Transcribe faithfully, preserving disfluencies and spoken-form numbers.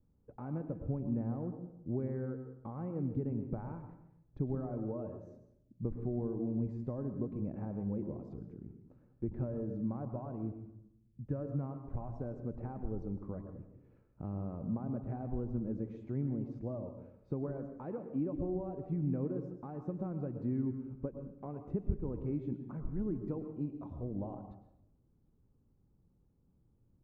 I'm at the point now where I am getting back to where I was before when we started looking at having weight loss surgery, because my body does not process metabolism correctly. Uh, my metabolism is extremely slow. So whereas I don't eat a whole lot, if you notice, I sometimes I do, but on a typical occasion, I really don't eat a whole lot.